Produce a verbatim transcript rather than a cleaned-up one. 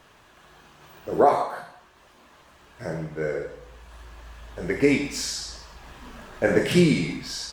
the rock and the, and the gates and the keys